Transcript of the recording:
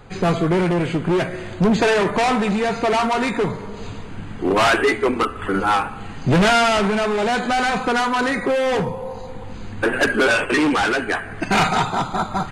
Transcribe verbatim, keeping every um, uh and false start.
तव्हां ॾेर ॾेर शुक्रिया। मुंशा कॉल दीजिए। अस्सलाम वालेकुम। वालेकुम अस्सलाम जनाब। जनाब अस्सलाम वालेकुम।